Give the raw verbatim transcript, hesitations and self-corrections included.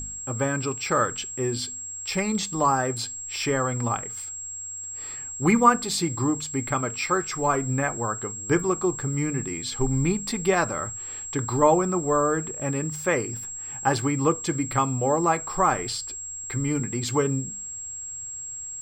Evangel Church is Changed Lives, Sharing Life. We want to see groups become a church-wide network of biblical communities who meet together to grow in the Word and in faith as we look to become more like Christ, communities where